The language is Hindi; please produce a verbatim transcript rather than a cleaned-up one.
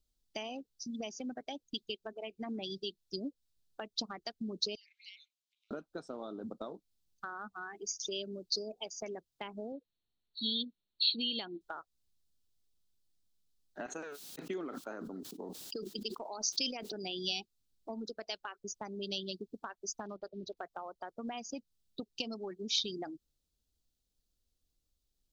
है कि वैसे मैं पता है क्रिकेट वगैरह इतना नहीं देखती हूँ, पर जहां तक मुझे भारत का सवाल है, बताओ। हाँ हाँ, इससे मुझे ऐसा लगता है कि श्रीलंका। ऐसा क्यों लगता है तुमको? क्योंकि देखो ऑस्ट्रेलिया तो नहीं है और मुझे पता है पाकिस्तान भी नहीं है, क्योंकि पाकिस्तान होता तो मुझे पता होता, तो मैं ऐसे तुक्के में बोल रही हूँ श्रीलंका।